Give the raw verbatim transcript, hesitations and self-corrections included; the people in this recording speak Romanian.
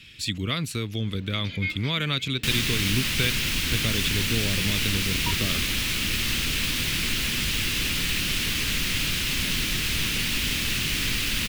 Cu siguranță vom vedea în continuare în acele teritorii lupte pe care cele două armate le vor purta.